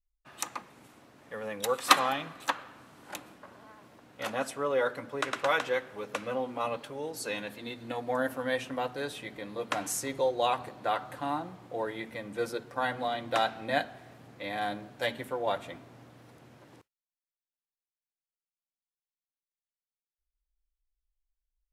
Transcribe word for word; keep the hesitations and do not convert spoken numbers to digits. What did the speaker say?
Everything works fine. And that's really our completed project with the minimal amount of tools. And if you need to know more information about this, you can look on Siegel Lock dot com or you can visit Primeline dot net. And thank you for watching.